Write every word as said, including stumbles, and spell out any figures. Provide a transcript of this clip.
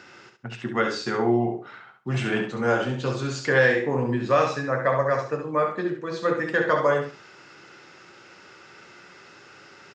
Acho que vai ser o, o jeito, né? A gente às vezes quer economizar, você ainda acaba gastando mais, porque depois você vai ter que acabar